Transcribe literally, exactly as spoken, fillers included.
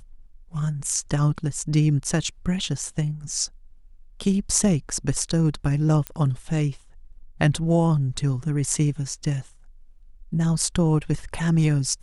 once doubtless deemed such precious things, keepsakes bestowed by love on faith, and worn till the receiver's death, now stored with cameos